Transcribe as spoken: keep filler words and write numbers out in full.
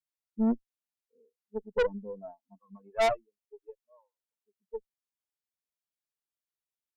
recuperando la, la normalidad y el gobierno